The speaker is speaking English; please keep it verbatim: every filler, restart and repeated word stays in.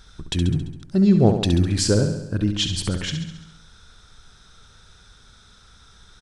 Do, and you won't do, he said, at each inspection.